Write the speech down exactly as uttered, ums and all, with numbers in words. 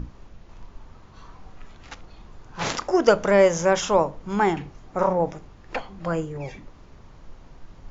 откуда произошел мем робот долбоеб